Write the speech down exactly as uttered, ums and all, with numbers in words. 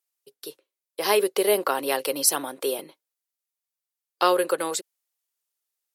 ja häivytti renkaan jälkeni saman tien. Aurinko nousi